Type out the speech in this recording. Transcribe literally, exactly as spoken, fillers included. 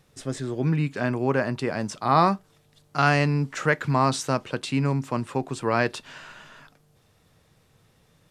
Das, was hier so rumliegt, ein Rode N T eins A, ein Trackmaster Platinum von Focusrite.